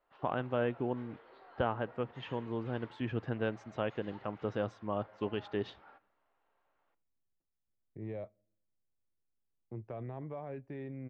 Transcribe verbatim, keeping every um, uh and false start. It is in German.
Vor allem, weil Gon da halt wirklich schon so seine Psychotendenzen zeigt in dem Kampf das erste Mal so richtig. Ja. Und dann haben wir halt den